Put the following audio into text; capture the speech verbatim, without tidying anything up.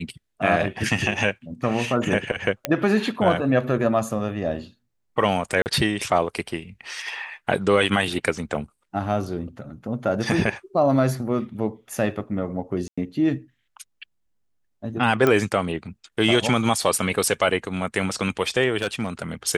Tem que- Ah, É. perfeito. Então vou fazer. Depois eu te conto a É. minha programação da viagem. Pronto, aí eu te falo o que que. Aí dou as mais dicas então. Arrasou, então. Então tá. Depois a gente fala mais que eu vou, vou sair para comer alguma coisinha aqui. Aí Ah, depois, beleza então, amigo. Eu, e tá eu te bom? mando umas fotos também que eu separei, que eu tenho umas que eu não postei, eu já te mando também pra você